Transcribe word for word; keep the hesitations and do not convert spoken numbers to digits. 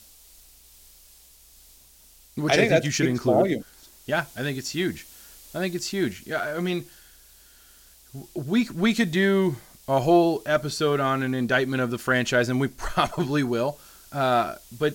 Which I think, I think you should include. Volume. Yeah, I think it's huge. I think it's huge. Yeah, I mean, we we could do a whole episode on an indictment of the franchise, and we probably will. Uh, but